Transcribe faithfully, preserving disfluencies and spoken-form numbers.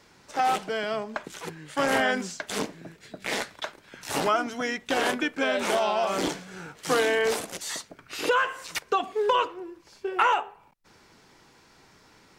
Have them friends, ones we can depend on. Friends. Shut the fuck up!